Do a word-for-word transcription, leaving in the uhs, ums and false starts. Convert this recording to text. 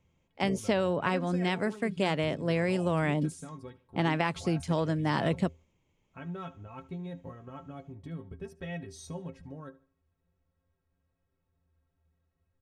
And so I will never forget it, Larry Lawrence. And I've actually told him that a couple. I'm not knocking it, or I'm not knocking Doom, but this band is so much more.